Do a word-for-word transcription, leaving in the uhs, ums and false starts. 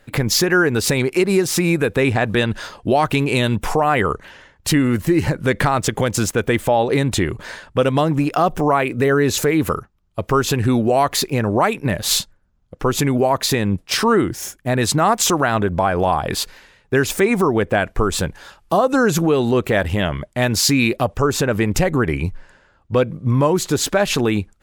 consider in the same idiocy that they had been walking in prior to the, the consequences that they fall into. But among the upright, there is favor. A person who walks in rightness, a person who walks in truth and is not surrounded by lies. There's favor with that person. Others will look at him and see a person of integrity, but most especially